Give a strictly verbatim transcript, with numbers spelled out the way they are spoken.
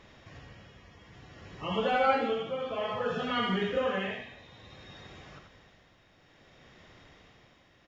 Ahmedabad municipal કોર્પોરેશનના મિત્રોને